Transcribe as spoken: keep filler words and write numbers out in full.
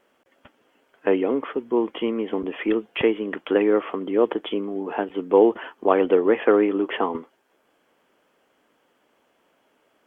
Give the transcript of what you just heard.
A young football team is on the field chasing a player from the other team who has the ball while the referee looks on.